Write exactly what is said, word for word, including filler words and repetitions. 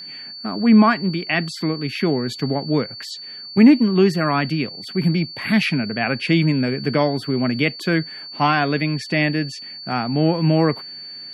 Uh, we mightn't be absolutely sure as to what works. We needn't lose our ideals. We can be passionate about achieving the, the goals we want to get to, higher living standards, uh, more, more